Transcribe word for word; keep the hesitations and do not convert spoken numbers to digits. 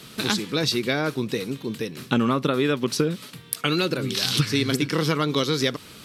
possible, així que content, content. En una altra vida, potser? En una altra vida. Sí, m'estic reservant coses ja...